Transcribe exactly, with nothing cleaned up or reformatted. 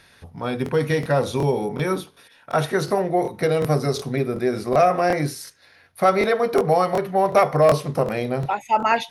Mas depois quem casou mesmo, acho que eles estão go- querendo fazer as comidas deles lá, mas família é muito bom, é muito bom estar próximo também, né? Passar mais